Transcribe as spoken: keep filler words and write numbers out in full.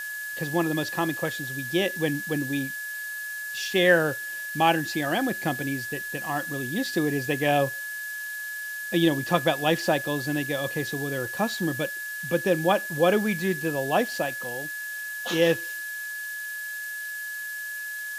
because one of the most common questions we get when, when we share modern C R M with companies that, that aren't really used to it is they go, you know, we talk about life cycles and they go, okay, so well, they're a customer, but, but then what, what do we do to the life cycle if